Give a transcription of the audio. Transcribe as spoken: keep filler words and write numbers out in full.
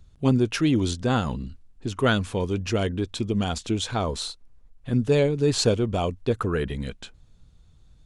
When the tree was down, his grandfather dragged it to the master's house, and there they set about decorating it.